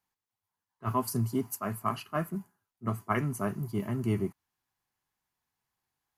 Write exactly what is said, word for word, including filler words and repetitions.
Darauf sind je zwei Fahrstreifen und auf beiden Seiten je ein Gehweg.